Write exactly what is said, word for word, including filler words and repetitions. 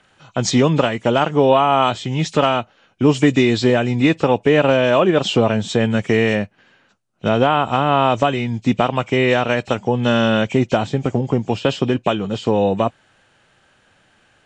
anzi Ondrejka, largo a sinistra lo svedese, all'indietro per Oliver Sørensen che la dà a Valenti, Parma che arretra con Keita, sempre comunque in possesso del pallone, adesso va